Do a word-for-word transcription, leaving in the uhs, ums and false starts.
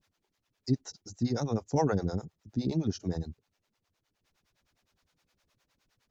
Did the other foreigner, the Englishman.